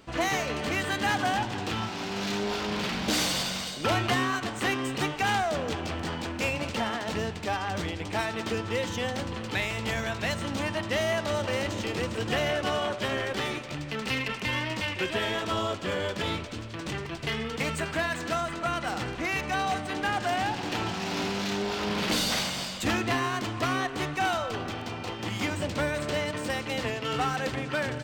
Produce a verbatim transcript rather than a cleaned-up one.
Hey, here's another. One down and six to go. Any kind of car, any kind of condition. Man, you're a messing with a demolition. It's a demo derby. The demo derby. It's a crash course, brother. Here goes another. Two down and five to go. Using first and second and a lot of reverse.